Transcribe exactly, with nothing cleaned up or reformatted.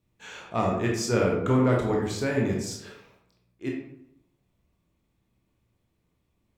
Um, it's, uh, going back to what you're saying, it's it